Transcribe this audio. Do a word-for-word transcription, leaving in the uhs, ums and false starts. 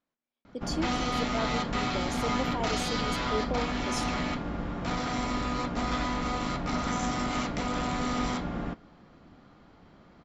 The two keys above the eagle signify the city's papal history.